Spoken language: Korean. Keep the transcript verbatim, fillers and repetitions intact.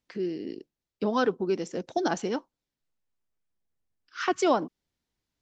그 영화를 보게 됐어요. 폰 아세요? 하지원.